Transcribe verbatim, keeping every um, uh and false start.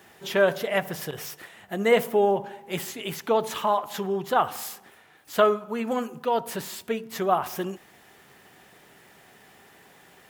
church at Ephesus, and therefore it's, it's God's heart towards us. So we want God to speak to us, and